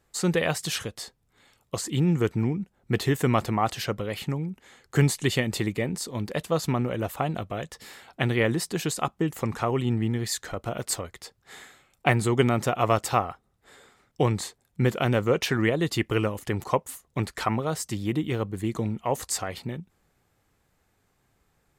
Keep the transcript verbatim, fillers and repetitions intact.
sind der erste Schritt. Aus ihnen wird nun, mit Hilfe mathematischer Berechnungen, künstlicher Intelligenz und etwas manueller Feinarbeit, ein realistisches Abbild von Carolin Wienrichs Körper erzeugt. Ein sogenannter Avatar. Und mit einer Virtual-Reality-Brille auf dem Kopf und Kameras, die jede ihrer Bewegungen aufzeichnen,